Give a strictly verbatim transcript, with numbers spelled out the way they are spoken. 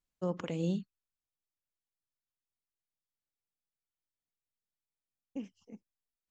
todo por ahí.